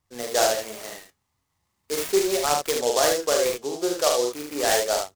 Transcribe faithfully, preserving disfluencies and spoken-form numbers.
जा रहे हैं। इसके लिए आपके मोबाइल पर एक गूगल का ओ टी पी आएगा।